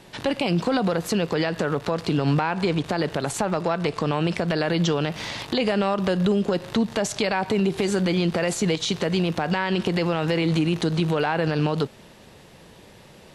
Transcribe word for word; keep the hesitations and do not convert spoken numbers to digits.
perché in collaborazione con gli altri aeroporti lombardi è vitale per la salvaguardia economica della regione. Lega Nord dunque tutta schierata in difesa degli interessi dei cittadini padani che devono avere il diritto di volare nel modo